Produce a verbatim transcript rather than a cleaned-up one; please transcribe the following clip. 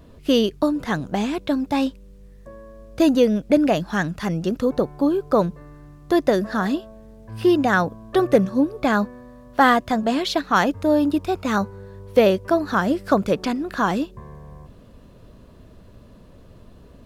khi ôm thằng bé trong tay. Thế nhưng đến ngày hoàn thành những thủ tục cuối cùng, tôi tự hỏi khi nào, trong tình huống nào, và thằng bé sẽ hỏi tôi như thế nào về câu hỏi không thể tránh khỏi.